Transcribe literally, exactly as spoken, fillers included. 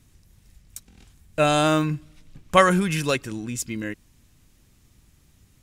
Um, Barbara, who would you like to least be married?